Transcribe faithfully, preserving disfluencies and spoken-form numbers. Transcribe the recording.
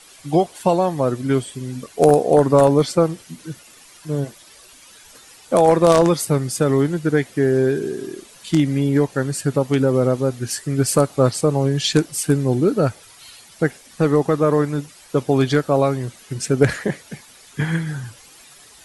G O G falan var biliyorsun. O orada alırsan evet. Ya orada alırsan misal oyunu direkt e, kimi yok hani setup'ıyla beraber diskinde saklarsan oyun şe- senin oluyor da. Bak, tabii o kadar oyunu depolayacak alan yok kimsede.